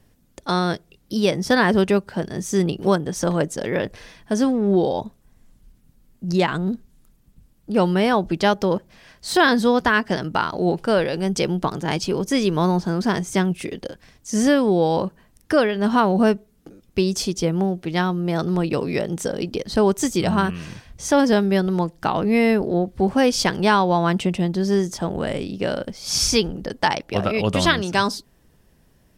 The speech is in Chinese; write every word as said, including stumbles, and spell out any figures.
呃，衍生来说就可能是你问的社会责任。可是我阳有没有比较多？虽然说大家可能把我个人跟节目绑在一起，我自己某种程度上也是这样觉得，只是我个人的话，我会比起节目比较没有那么有原则一点，所以我自己的话、嗯、社会责任没有那么高，因为我不会想要完完全全就是成为一个性的代表，因为就像你刚刚